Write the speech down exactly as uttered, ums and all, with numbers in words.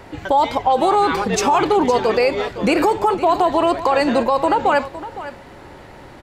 পথ অবরোধ ঝড় দুর্গতদের দীর্ঘক্ষণ পথ অবরোধ করেন দুর্গতরা। পরে